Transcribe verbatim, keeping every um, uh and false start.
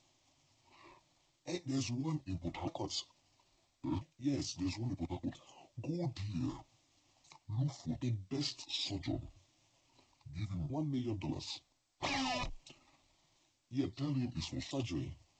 And there's one in Port Harcourt. Uh, yes, there's one in Port Harcourt. Go there. Look for the best surgeon. Give him one million dollars. Yeah, tell him it's for surgery.